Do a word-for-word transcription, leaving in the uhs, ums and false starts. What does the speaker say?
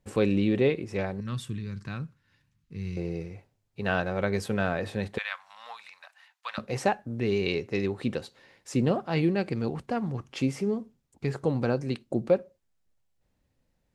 fue libre y se ganó su libertad. Eh, y nada, la verdad que es una, es una historia muy linda. Bueno, esa de, de dibujitos. Si no, hay una que me gusta muchísimo, que es con Bradley Cooper.